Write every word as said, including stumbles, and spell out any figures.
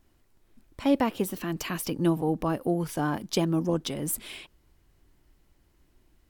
Payback is a fantastic novel by author Gemma Rogers.